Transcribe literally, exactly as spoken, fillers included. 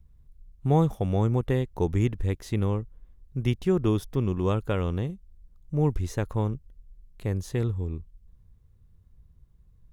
মই সময়মতে ক'ভিড ভেকচিনৰ দ্বিতীয় ড'জটো নোলোৱাৰ কাৰণে মোৰ ভিছাখন কেঞ্চেল হ'ল।